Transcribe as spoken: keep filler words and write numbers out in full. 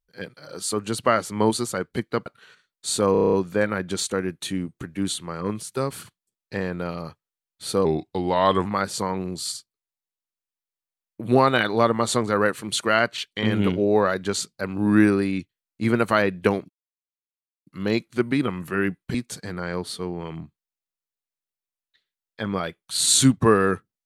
and uh, so just by osmosis, I picked up. So then I just started to produce my own stuff, and uh, so a lot of my songs, one, a lot of my songs I write from scratch, and mm-hmm. or I just am really, even if I don't make the beat, I'm very beat, and I also um am like super